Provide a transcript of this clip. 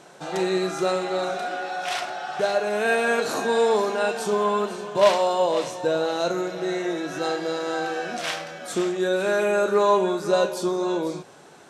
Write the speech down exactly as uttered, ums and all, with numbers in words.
میزنم در خونتون باز در میزنم توی روزتون